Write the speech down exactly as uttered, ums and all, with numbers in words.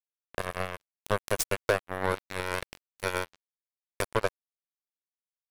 kezdtek be, hogy